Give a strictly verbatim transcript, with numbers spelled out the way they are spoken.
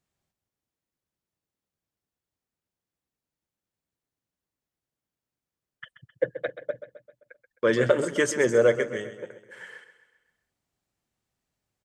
Bacağınızı kesmeyiz, merak etmeyin.